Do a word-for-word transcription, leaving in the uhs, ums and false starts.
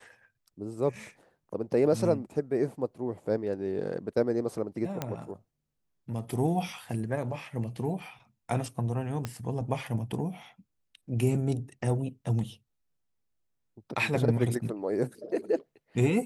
بالظبط. طب انت ايه مثلا مم. بتحب ايه في مطروح، فاهم يعني؟ بتعمل ايه مثلا لما تيجي تروح لا، مطروح؟ مطروح خلي بالك، بحر مطروح انا اسكندراني اهو، بس بقول لك بحر مطروح جامد قوي قوي، انت احلى انت من شايف بحر رجليك في اسكندريه. الميه؟ ايه؟